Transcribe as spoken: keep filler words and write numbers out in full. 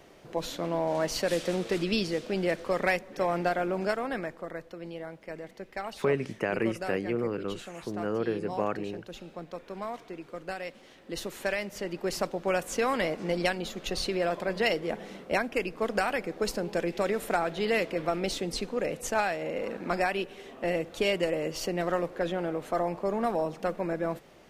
Possono essere tenute divise, quindi è correcto andare a Longarone, ma è correcto venire anche a Derto e Casso. Fue el guitarrista y uno de los fundadores de Burning. centocinquantotto morti, ricordare le sofferenze di questa popolazione negli anni successivi alla tragedia e anche ricordare che questo è un territorio fragile che va messo in sicurezza e magari eh, chiedere, se ne avrò l'occasione lo farò ancora una volta, come abbiamo fatto.